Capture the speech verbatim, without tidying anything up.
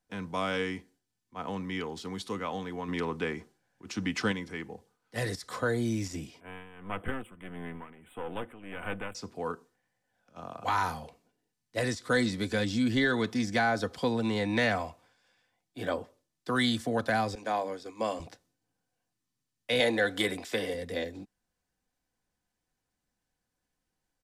and buy my own meals, and we still got only one meal a day, which would be training table. That is crazy. And my parents were giving me money, so luckily I had that support. Uh, wow. That is crazy, because you hear what these guys are pulling in now, you know, three, four thousand dollars a month, and they're getting fed. And